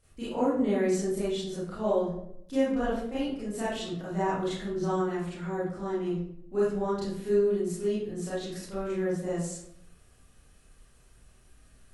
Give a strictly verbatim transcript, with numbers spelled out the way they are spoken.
The ordinary sensations of cold give but a faint conception of that which comes on after hard climbing, with want of food and sleep and such exposure as this.